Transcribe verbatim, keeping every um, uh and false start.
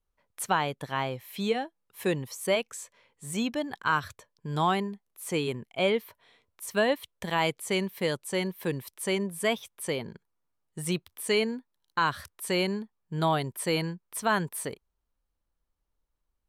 zwei drei vier fünf sechs sieben acht neun zehn elf zwölf dreizehn vierzehn fünfzehn sechzehn siebzehn achtzehn neunzehn zwanzig.